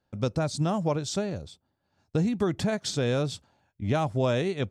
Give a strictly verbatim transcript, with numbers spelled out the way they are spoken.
But that's not what it says. The Hebrew text says, Yahweh